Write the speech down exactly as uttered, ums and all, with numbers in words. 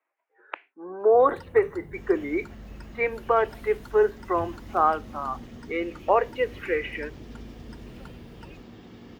More specifically, timbre differs from salsa in orchestration.